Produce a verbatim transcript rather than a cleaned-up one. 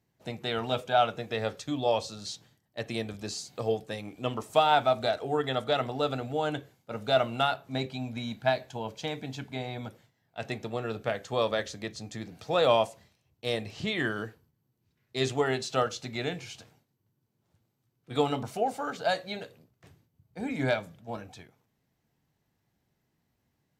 I think they are left out. I think they have two losses at the end of this whole thing. Number five, I've got Oregon. I've got them eleven and one, but I've got them not making the Pac twelve championship game. I think the winner of the Pac twelve actually gets into the playoff. And here is where it starts to get interesting. We go number four first. Uh, you know, who do you have one and two?